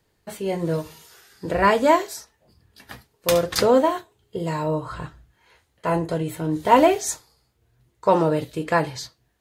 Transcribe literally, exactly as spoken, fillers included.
Haciendo rayas por toda la hoja, tanto horizontales como verticales.